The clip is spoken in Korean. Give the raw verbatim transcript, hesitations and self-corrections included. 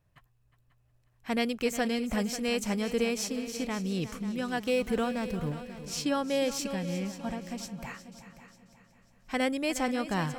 하나님께서는 당신의 자녀들의 신실함이 분명하게 드러나도록 시험의 시간을 허락하신다. 하나님의 자녀가